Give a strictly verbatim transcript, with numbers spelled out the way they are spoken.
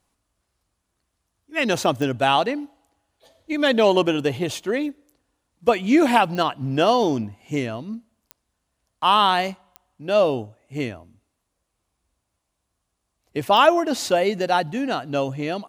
You may know something about him. You may know a little bit of the history, but you have not known him. I know him. If I were to say that I do not know him,